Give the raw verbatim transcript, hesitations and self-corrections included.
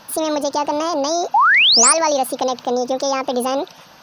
इसी में मुझे क्या करना है, नई लाल वाली रस्सी कनेक्ट करनी है, क्योंकि यहाँ पे डिज़ाइन